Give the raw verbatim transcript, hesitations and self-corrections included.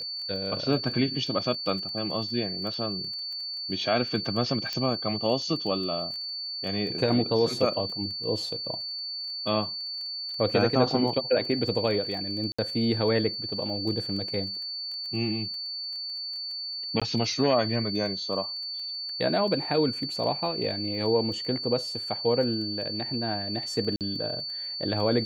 اصل التكاليف مش تبقى ثابته، انت فاهم قصدي؟ يعني مثلا مش عارف انت مثلا بتحسبها كمتوسط ولا يعني بس كمتوسط انت اه كمتوسط اه اه هو كده يعني انت كده مثلا كل م... شهر اكيد بتتغير، يعني ان انت في هوالك بتبقى موجودة في المكان. م- م. بس مشروع جامد يعني الصراحه. يعني هو بنحاول فيه بصراحة، يعني هو مشكلته بس في حوار ال- ان احنا نحسب ال- الهوالك